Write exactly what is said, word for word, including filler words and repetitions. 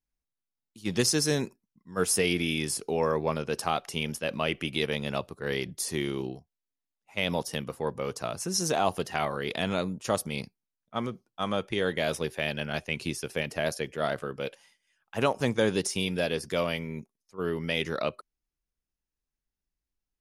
this isn't Mercedes or one of the top teams that might be giving an upgrade to Hamilton before Bottas. This is AlphaTauri, and um, trust me, I'm a I'm a Pierre Gasly fan, and I think he's a fantastic driver, but I don't think they're the team that is going through major upgrades